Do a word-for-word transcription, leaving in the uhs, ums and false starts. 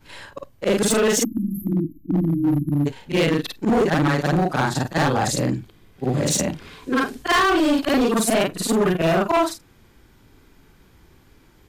Eikö se ole vienyt muita maita mukaansa tällaiseen puheeseen? No, tämä oli ehkä niinku se suuri pelko.